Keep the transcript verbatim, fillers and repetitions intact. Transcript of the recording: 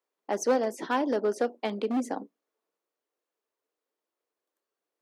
as well as high levels of endemism.